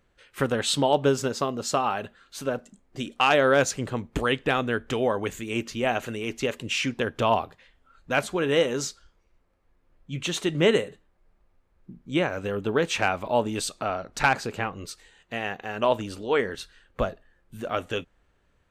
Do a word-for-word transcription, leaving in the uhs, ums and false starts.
for their small business on the side so that the I R S can come break down their door with the A T F and the A T F can shoot their dog. That's what it is. You just admitted. Yeah, they're the rich have all these uh, tax accountants and, and all these lawyers, but the, uh, the